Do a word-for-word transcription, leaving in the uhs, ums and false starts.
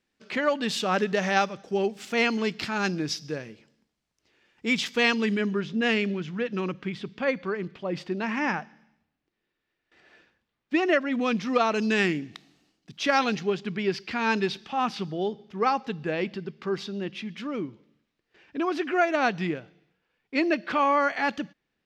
Carol decided to have a, quote, family kindness day. Each family member's name was written on a piece of paper and placed in the hat. Then everyone drew out a name. The challenge was to be as kind as possible throughout the day to the person that you drew. And it was a great idea. In the car, at the